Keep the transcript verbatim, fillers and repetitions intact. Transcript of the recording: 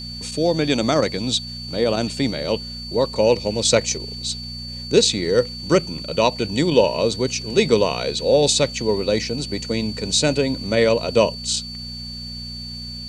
Four million Americans, male and female, who are called homosexuals. This year, Britain adopted new laws which legalize all sexual relations between consenting male adults.